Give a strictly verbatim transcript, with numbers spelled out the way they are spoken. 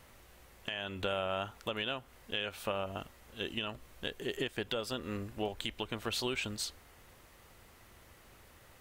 and uh, let me know if uh, you know if it doesn't, and we'll keep looking for solutions.